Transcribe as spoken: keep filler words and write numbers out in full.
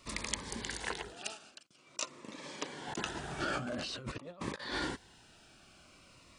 Let's open it up.